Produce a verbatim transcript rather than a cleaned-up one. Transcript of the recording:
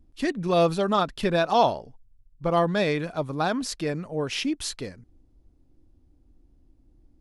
Kid gloves are not kid at all, but are made of lambskin or sheepskin.